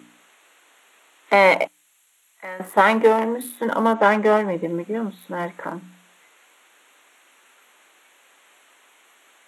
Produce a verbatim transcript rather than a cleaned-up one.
Eee, eee, sen görmüşsün ama ben görmedim biliyor musun Erkan?